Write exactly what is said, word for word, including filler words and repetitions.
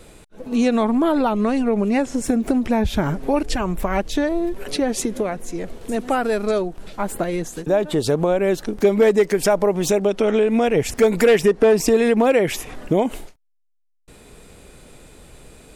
E normal la noi în România să se întâmple așa. Orice am face, aceeași situație. Ne pare rău. Asta este. Da, ce să măresc? Când vede că se apropie sărbătorile, mărești. Când crește pensiile, mărești. Nu?